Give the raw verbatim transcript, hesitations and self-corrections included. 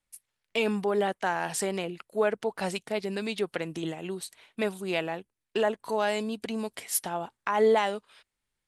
embolatadas en el cuerpo, casi cayéndome, y yo prendí la luz. Me fui a la, la alcoba de mi primo que estaba al lado